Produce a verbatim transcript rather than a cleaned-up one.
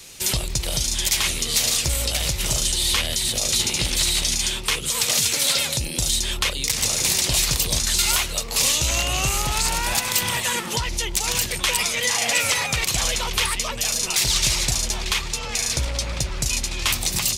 Fucked up, niggas acting flag poses, sad salty, innocent. Who the fuck protecting us while you bugging block a block? Cause I got questions. I got a question! Why was the question that is happening? Can we go back on everything?